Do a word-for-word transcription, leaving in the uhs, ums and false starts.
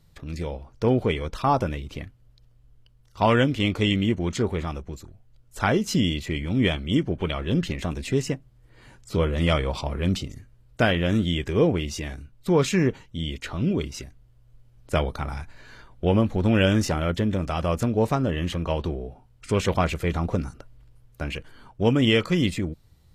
成就都会有他的那一天。好人品可以弥补智慧上的不足，才气却永远弥补不了人品上的缺陷。做人要有好人品，待人以德为先，做事以诚为先。在我看来，我们普通人想要真正达到曾国藩的人生高度，说实话是非常困难的。但是我们也可以去